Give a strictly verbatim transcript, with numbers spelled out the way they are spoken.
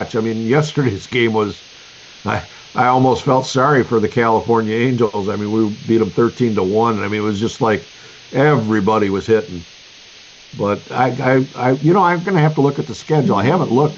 I mean, yesterday's game was, I I almost felt sorry for the California Angels. I mean, we beat them thirteen to one. I mean, it was just like everybody was hitting. But I, I, I you know, I'm going to have to look at the schedule. I haven't looked.